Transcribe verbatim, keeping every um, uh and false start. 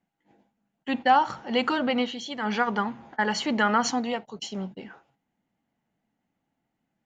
Plus tard, l'école bénéficie d'un jardin à la suite d'un incendie à proximité.